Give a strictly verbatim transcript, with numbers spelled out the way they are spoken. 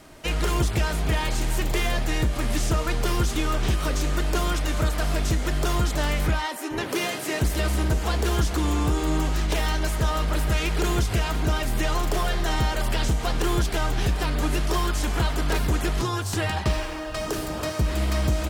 Игрушка спрячет себе ты под дешевой тушью. Хочет быть нужной, просто хочет быть нужной. Фразы на ветер, слезы на подушку. И она снова просто игрушка. Вновь сделал больно, расскажет подружкам. Так будет лучше, правда, так будет лучше.